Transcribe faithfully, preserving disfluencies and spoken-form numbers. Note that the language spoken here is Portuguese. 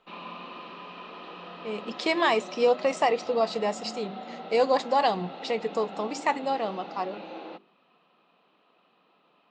E, e que mais? Que outras séries tu gosta de assistir? Eu gosto de dorama. Gente, eu tô tão viciada em dorama, cara.